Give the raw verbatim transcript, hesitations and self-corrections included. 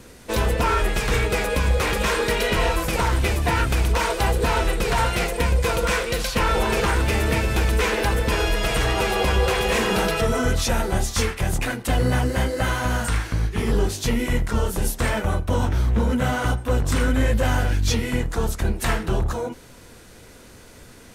Las chicas cantan la la la y los chicos esperan por una oportunidad. Chicos cantando con